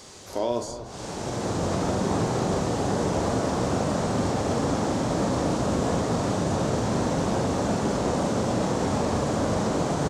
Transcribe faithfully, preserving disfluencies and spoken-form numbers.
False.